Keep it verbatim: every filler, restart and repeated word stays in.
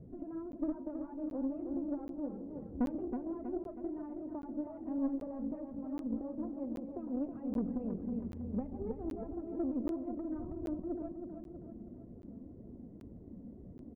चुनाव जिला प्रभारी उमेश सिंह राठौर मंडी संघाटी सत्यनारायण उपाध्याय एवं मंडल अध्यक्ष मनोज भरोसा की अध्यक्षता में आयोजित हुई। बैठक में पंचायत समिति विभाग के चुनाव